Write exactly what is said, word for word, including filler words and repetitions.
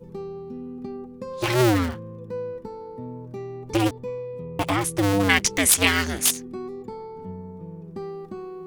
Januar. Der erste Monat des Jahres.